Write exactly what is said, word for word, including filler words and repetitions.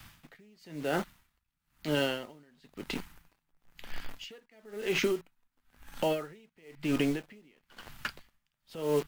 increase in the uh, owner's equity. Share capital issued or repaid during the period. So